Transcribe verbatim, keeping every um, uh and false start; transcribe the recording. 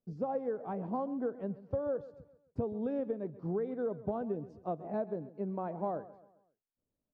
desire, I hunger and thirst to live in a greater abundance of heaven in my heart.